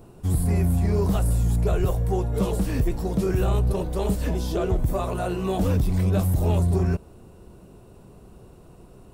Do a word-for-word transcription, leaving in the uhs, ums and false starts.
Tous ces vieux racistes jusqu'à leur potence, les cours de l'intendance, les jalons parlent allemand, j'écris la France de